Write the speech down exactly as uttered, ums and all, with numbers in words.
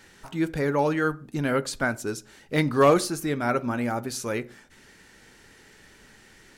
After you've paid all your, you know, expenses, and gross is the amount of money, obviously.